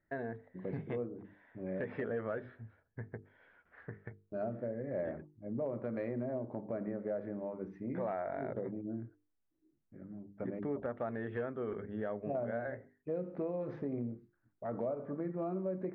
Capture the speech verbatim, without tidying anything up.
É, né? Com a esposa. Tem que É. levar. Não, tá- é, é bom também, né? Uma companhia, viagem longa assim, Claro. vale, né? Eu não- E também. tu tá planejando ir a algum Cara, lugar? eu tô assim, agora pro meio do ano vai ter